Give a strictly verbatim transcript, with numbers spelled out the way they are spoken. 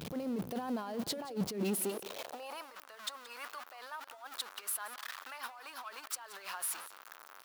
ਆਪਣੇ ਮਿੱਤਰਾਂ ਨਾਲ ਚੜ੍ਹਾਈ ਚੜ੍ਹੀ ਸੀ। ਮੇਰੇ ਮਿੱਤਰ ਜੋ ਮੇਰੇ ਤੋਂ ਪਹਿਲਾਂ ਪਹੁੰਚ ਚੁੱਕੇ ਸਨ, ਮੈਂ ਹੌਲੀ ਹੌਲੀ ਚੱਲ ਰਿਹਾ ਸੀ।